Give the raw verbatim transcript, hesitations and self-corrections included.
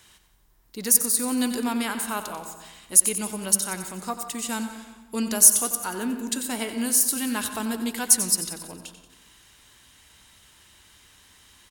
Die Diskussion nimmt immer mehr an Fahrt auf. Es geht noch um das Tragen von Kopftüchern und das trotz allem gute Verhältnis zu den Nachbarn mit Migrationshintergrund.